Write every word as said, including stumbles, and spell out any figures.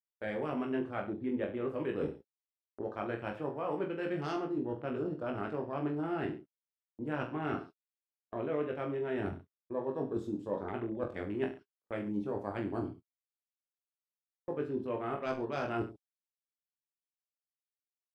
แต่ว่ามันยังขาดอยู่เพียงอย่างเดียวแล้วสำเร็จเลยบอกขาดอะไรขาดช่อฟ้าไม่เป็นไรไปหามาที่บอกท่านเอ๋ยการหาช่อฟ้าไม่ง่ายยากมากเอาแล้วเราจะทำยังไงอ่ะเราก็ต้องไปสืบสอบหาดูว่าแถวนี้ใครมีช่อฟ้าอยู่บ้างก็ไปสืบสอบหาปรากฏว่านะ